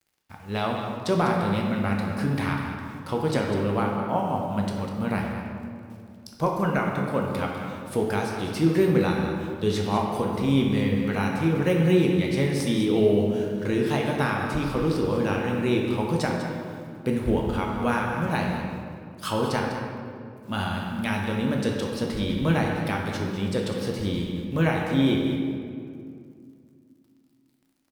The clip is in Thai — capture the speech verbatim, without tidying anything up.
แล้วเจ้าบ่าวตัวนี้มันมาถึงครึ่งทางเขาก็จะรู้แล้วว่าอ๋อมันจะหมดเมื่อไหร่เพราะคนเราทุกคนครับโฟกัสอยู่ที่เรื่องเวลาโดยเฉพาะคนที่มีเวลาที่เร่งรีบอย่างเช่น ซี อี โอ หรือใครก็ตามที่เขารู้สึกว่าเวลาเร่งรีบเขาก็จะเป็นห่วงครับว่าเมื่อไหร่เขาจะมางานตัวนี้มันจะจบสักทีเมื่อไหร่การประชุมนี้จะจบสักทีเมื่อไหร่ที่